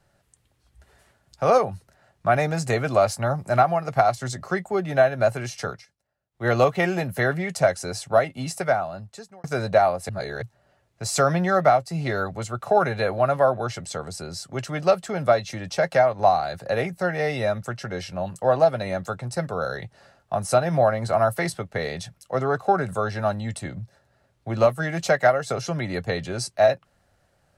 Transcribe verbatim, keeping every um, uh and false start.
Hello, my name is David Lessner, and I'm one of the pastors at Creekwood United Methodist Church. We are located in Fairview, Texas, right east of Allen, just north of the Dallas area. The sermon you're about to hear was recorded at one of our worship services, which we'd love to invite you to check out live at eight thirty a.m. for traditional or eleven a.m. for contemporary on Sunday mornings on our Facebook page or the recorded version on YouTube. We'd love for you to check out our social media pages at